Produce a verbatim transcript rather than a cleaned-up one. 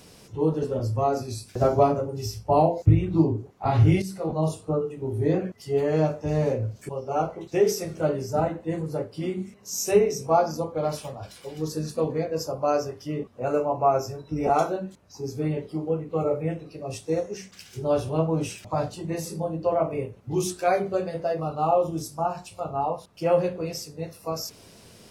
todas das bases da Guarda Municipal, cumprindo à risca o nosso plano de governo, que é até o mandato descentralizar, e temos aqui seis bases operacionais. Como vocês estão vendo, essa base aqui, ela é uma base ampliada. Vocês veem aqui o monitoramento que nós temos, e nós vamos, a partir desse monitoramento, buscar implementar em Manaus o Smart Manaus, que é o reconhecimento facial.